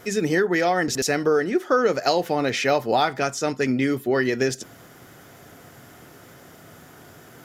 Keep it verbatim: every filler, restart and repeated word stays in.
season. Here we are in December, and you've heard of Elf on a Shelf. Well, I've got something new for you this time.